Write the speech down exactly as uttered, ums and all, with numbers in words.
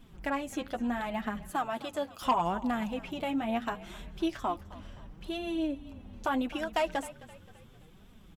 ใกล้ชิดกับนายนะคะสามารถที่จะขอนายให้พี่ได้ไหมอะคะพี่ขอพี่ตอนนี้พี่ก็ใกล้กับ